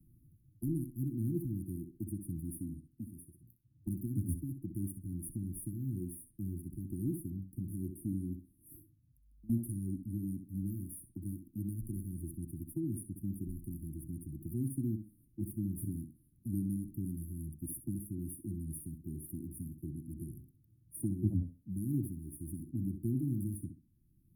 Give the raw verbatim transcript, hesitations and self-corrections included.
I don't, I don't know anything about the Egyptian V C ecosystem. And if that's the case, but based upon the small size of the population compared to U K, Europe, U S, that you're not going to have as much of a choice, which means you're not going to have as much of a diversity, which means that you're not going to have the spaces in the sectors to exactly what you're doing. So my advice is that when you're building a